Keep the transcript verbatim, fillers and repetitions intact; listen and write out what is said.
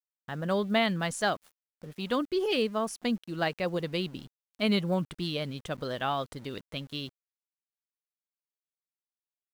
I'm an old man myself, but if you don't behave, I'll spank you like I would a baby, and it won't be any trouble at all to do it, thank ye."